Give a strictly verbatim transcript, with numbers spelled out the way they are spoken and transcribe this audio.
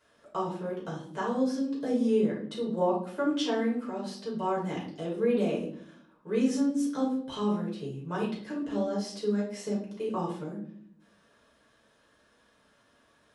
offered a thousand a year to walk from Charing Cross to Barnet every day, reasons of poverty might compel us to accept the offer.